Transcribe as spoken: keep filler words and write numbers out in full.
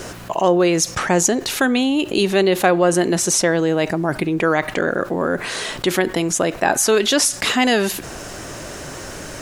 always present for me, even if I wasn't necessarily like a marketing director or different things like that. So it just kind of